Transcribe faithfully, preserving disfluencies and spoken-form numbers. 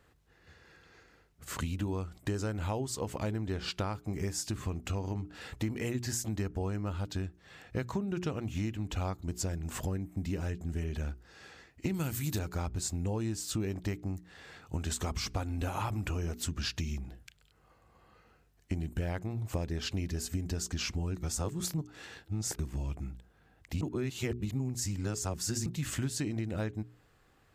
Fridor, der sein Haus auf einem der starken Äste von Torm, dem ältesten der Bäume, hatte, erkundete an jedem Tag mit seinen Freunden die alten Wälder. Immer wieder gab es Neues zu entdecken und es gab spannende Abenteuer zu bestehen. In den Bergen war der Schnee des Winters geschmolzen geworden. Die Silas sind die Flüsse in den alten